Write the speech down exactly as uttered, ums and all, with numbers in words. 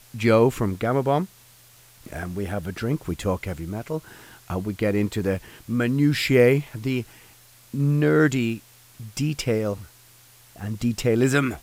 Joe from Gamma Bomb, and we have a drink. We talk heavy metal. Uh, we get into the minutiae, the nerdy detail and detailism